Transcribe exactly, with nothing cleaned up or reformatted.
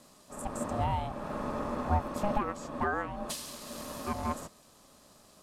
sixty-eight with two dash nine and this